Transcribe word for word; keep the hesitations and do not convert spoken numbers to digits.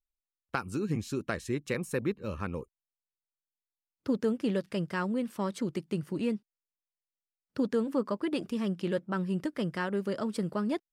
Tạm giữ hình sự tài xế chém xe buýt ở Hà Nội. Thủ tướng kỷ luật cảnh cáo nguyên Phó Chủ tịch tỉnh Phú Yên. Thủ tướng vừa có quyết định thi hành kỷ luật bằng hình thức cảnh cáo đối với ông Trần Quang Nhất,